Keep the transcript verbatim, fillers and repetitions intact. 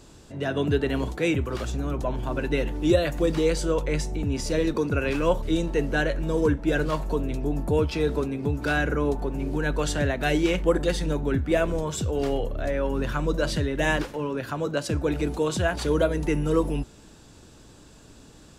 de a dónde tenemos que ir, porque si no nos vamos a perder. Y ya después de eso es iniciar el contrarreloj e intentar no golpearnos con ningún coche, con ningún carro, con ninguna cosa de la calle, porque si nos golpeamos o, eh, o dejamos de acelerar o dejamos de hacer cualquier cosa, seguramente no lo cumplimos.